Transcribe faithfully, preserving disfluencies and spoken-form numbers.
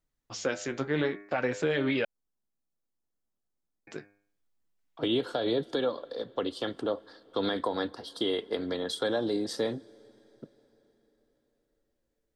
O sea, siento que le carece de vida. Oye, Javier, pero eh, por ejemplo, tú me comentas que en Venezuela le dicen